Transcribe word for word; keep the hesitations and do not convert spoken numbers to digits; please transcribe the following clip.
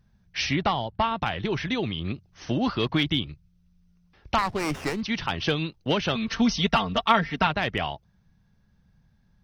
实到八百六十六名，符合规定。大会选举产生我省出席党的二十大代表。